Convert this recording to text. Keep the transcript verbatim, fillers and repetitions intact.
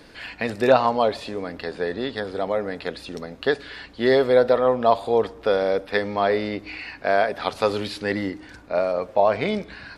Հենց դրա համար սիրում ենք քեզ Էրիկ, հենց դրա համար մենք էլ սիրում ենք քեզ եւ վերադառնալու նախորդ թեմայի այդ հարցազրույցների պահին